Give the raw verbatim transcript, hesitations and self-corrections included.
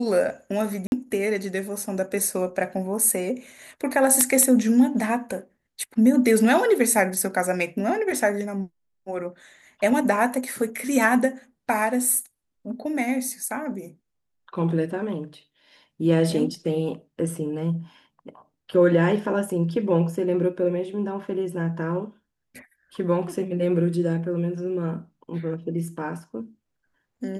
uma vida inteira de devoção da pessoa para com você, porque ela se esqueceu de uma data. Tipo, meu Deus, não é o aniversário do seu casamento, não é o aniversário de namoro. É uma data que foi criada para s- o comércio, sabe? Completamente. E a É, gente tem, assim, né, que olhar e falar assim, que bom que você lembrou pelo menos de me dar um Feliz Natal, que bom que você me lembrou de dar pelo menos uma, uma Feliz Páscoa.